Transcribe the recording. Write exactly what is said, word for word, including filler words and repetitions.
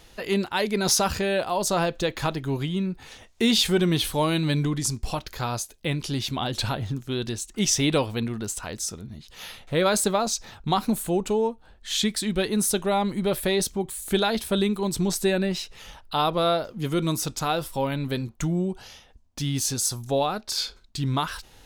In eigener Sache, außerhalb der Kategorien. Ich würde mich freuen, wenn du diesen Podcast endlich mal teilen würdest. Ich sehe doch, wenn du das teilst oder nicht. Hey, weißt du was? Mach ein Foto, schick's über Instagram, über Facebook. Vielleicht verlink uns, musst du ja nicht. Aber wir würden uns total freuen, wenn du dieses Wort, die Macht